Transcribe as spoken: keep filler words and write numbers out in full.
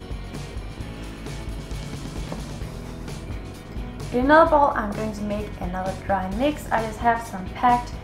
In another bowl, I'm going to make another dry mix. I just have some packed